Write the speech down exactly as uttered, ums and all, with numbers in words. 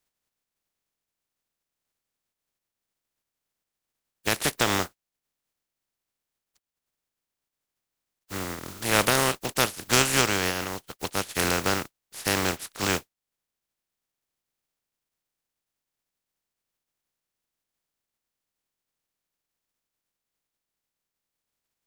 Gerçekten mi? Hmm. Ya ben o, o tarz göz yoruyor yani o, o tarz şeyler. Ben sevmiyorum, sıkılıyor.